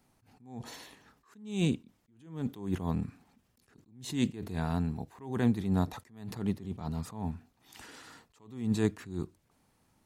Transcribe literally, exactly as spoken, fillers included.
뭐 흔히 요즘은 또 이런 그 음식에 대한 뭐 프로그램들이나 다큐멘터리들이 많아서 저도 이제 그